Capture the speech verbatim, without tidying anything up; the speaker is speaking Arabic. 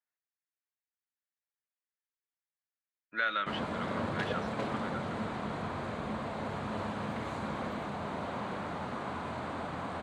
لا لا مش الدرجة، ماشي اصلا.